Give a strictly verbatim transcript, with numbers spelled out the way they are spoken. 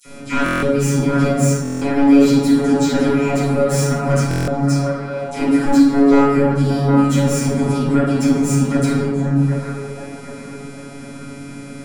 After recent events, their relations with each other had to grow somewhat cold, and could no longer be mutual sympathy or intimacy between them.